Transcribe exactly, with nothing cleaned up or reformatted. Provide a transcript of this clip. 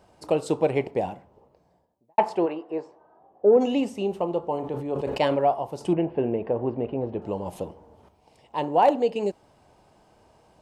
It's called Super Hit Pyar. That story is only seen from the point of view of the camera of a student filmmaker who's making his diploma film. And while making his